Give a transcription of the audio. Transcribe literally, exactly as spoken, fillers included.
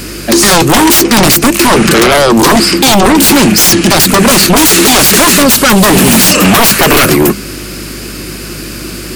El blues en Speedful. El blues i molts més. Descobreix més les coses quan vulguis. Música Ràdio.